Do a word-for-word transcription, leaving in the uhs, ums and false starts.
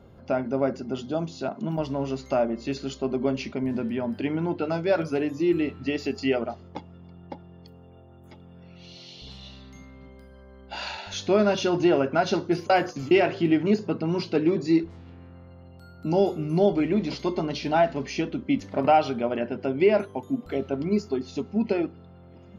Так, давайте дождемся. Ну, можно уже ставить. Если что, догонщиками добьем. три минуты наверх, зарядили, десять евро. Что я начал делать? Начал писать вверх или вниз, потому что люди... Но новые люди что-то начинают вообще тупить. Продажи говорят, это вверх, покупка это вниз, то есть все путают.